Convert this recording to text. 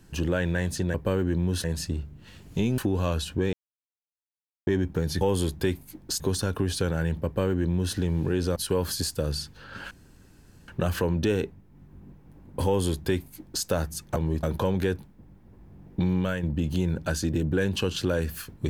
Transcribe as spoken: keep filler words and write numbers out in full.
July nineteen ninety, Papa be Muslim in Full House where baby Pentecostal take Costa Christian and in Papa will be Muslim, raise up twelve sisters. Now from there, also take start and we and come get mind begin as they blend church life with